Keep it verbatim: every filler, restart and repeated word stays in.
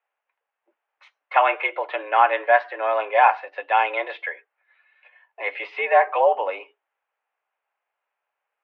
telling people to not invest in oil and gas. It's a dying industry. And if you see that globally,